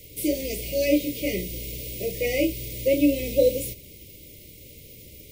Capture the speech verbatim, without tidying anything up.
ceiling as high as you can, okay? Then you want to hold the